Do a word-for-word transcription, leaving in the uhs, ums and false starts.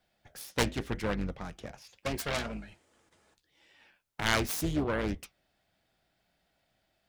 Thank you for joining the podcast. Thanks for having me. I see you are a